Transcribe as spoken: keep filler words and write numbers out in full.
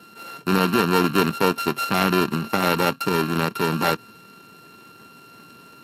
you know, again, really getting folks excited and fired up to, you know, to invite